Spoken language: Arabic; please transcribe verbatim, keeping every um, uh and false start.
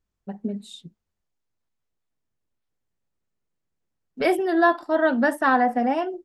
ما كملش. باذن الله اتخرج بس على سلام،